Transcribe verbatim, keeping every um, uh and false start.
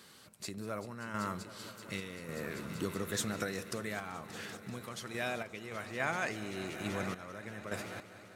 Sin duda alguna, eh, yo creo que es una trayectoria muy consolidada la que llevas ya y, y bueno, la verdad que me parece